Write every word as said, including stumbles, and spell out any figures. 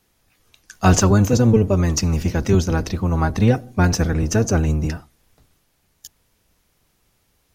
Els següents desenvolupaments significatius de la trigonometria van ser realitzats a l'Índia.